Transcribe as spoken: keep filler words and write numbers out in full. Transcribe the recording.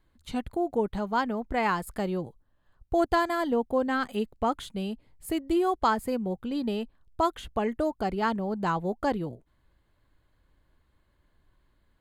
છટકું ગોઠવવાનો પ્રયાસ કર્યો. પોતાના લોકોના એક પક્ષને સિદ્દીઓ પાસે મોકલીને પક્ષપલટો કર્યાનો દાવો કર્યો.